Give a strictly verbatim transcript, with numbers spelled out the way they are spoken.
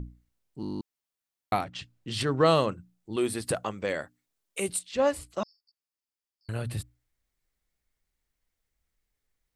Giron loses to Humbert. It's just, I don't know what to say.